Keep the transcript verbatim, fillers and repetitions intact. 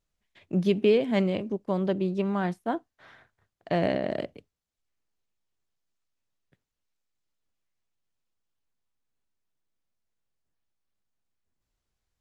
gibi, hani bu konuda bilgin varsa. Ee,